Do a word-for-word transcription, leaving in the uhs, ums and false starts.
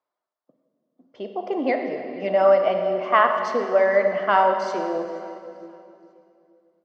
People can hear you, you know, and and you have to learn how to